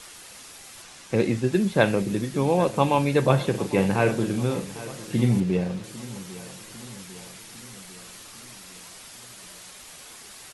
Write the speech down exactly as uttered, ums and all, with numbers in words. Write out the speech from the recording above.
E, izledin mi Çernobil'i bilmiyorum ama tamamıyla başyapıt yani her bölümü film gibi yani.